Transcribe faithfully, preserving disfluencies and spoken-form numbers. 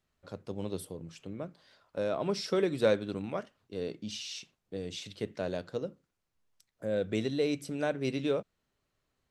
Katta bunu da sormuştum ben. Ee, ama şöyle güzel bir durum var. Ee, iş e, şirketle alakalı. Ee, belirli eğitimler veriliyor.